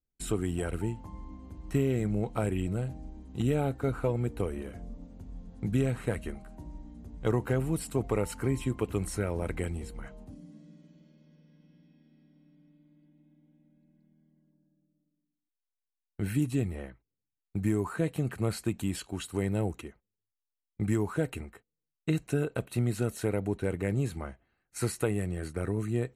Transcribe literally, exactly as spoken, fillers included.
Совиярви, Теему Арина, Яака Халмитоя. Биохакинг. Руководство по раскрытию потенциала организма. Введение. Биохакинг на стыке искусства и науки. Биохакинг – это оптимизация работы организма, состояния здоровья